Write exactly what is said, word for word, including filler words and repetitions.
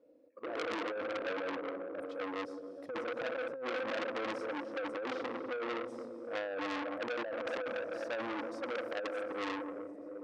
of changes, because a couple of things might have been some translation things, um, and then like I said, some, some of the fights through